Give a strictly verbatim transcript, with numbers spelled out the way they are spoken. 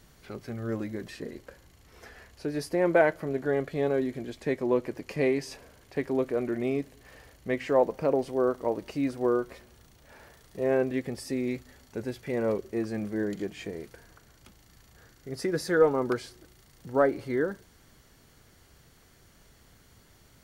So it's in really good shape. So as you stand back from the grand piano, you can just take a look at the case, take a look underneath, make sure all the pedals work, all the keys work, and you can see that this piano is in very good shape. You can see the serial numbers right here.